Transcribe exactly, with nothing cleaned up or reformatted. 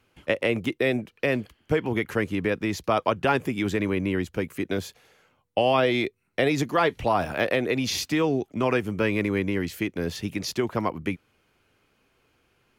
and and and people get cranky about this, but I don't think he was anywhere near his peak fitness. I and he's a great player, and and he's still not even being anywhere near his fitness. He can still come up with big.